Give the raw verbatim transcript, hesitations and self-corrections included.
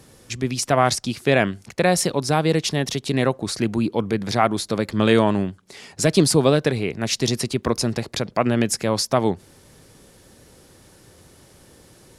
By výstavářských firem, které si od závěrečné třetiny roku slibují odbyt v řádu stovek milionů. Zatím jsou veletrhy na čtyřiceti procentech předpandemického stavu.